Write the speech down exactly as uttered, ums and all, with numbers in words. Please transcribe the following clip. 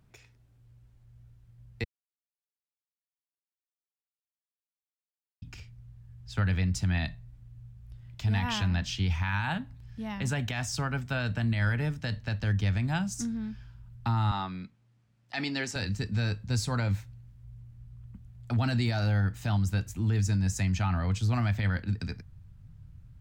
sort of intimate connection yeah. that she had yeah. is, I guess, sort of the the narrative that that they're giving us. Mm-hmm. Um, I mean, there's a the the sort of one of the other films that lives in this same genre, which is one of my favorite.